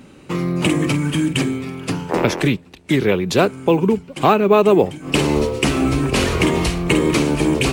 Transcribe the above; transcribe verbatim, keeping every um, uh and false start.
Escrit i realitzat pel grup Ara va de bo.